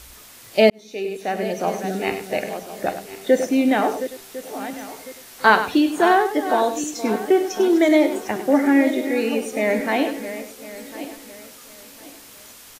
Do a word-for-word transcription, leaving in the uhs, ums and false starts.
And shade seven is also the max there. So, just so you know. Uh, pizza defaults to fifteen minutes at four hundred degrees Fahrenheit.